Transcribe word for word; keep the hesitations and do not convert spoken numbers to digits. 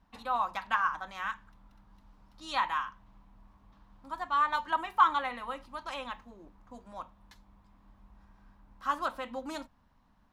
อีดอกอยากด่าตอนเนี้ยเกลียดอ่ะมันก็จะบ้าเราเราไม่ฟังอะไรเลยเว้ยคิดว่าตัวเองอ่ะถูกถูกหมดพาสเวิร์ดเฟซบุ๊กมันยัง